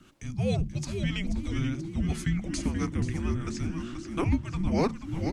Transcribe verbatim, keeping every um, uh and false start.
ஏதோ ஒரு புது ஃபீலிங் கொடுக்குது ரொம்ப ஃபீல் குட் சாங்காக இருக்குது அப்படிங்கிறத நினைச்சேன். டெவலப்மெண்ட் அந்த வார்